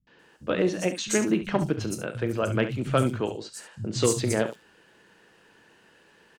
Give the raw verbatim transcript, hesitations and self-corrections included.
but is extremely competent at things like making phone calls and sorting out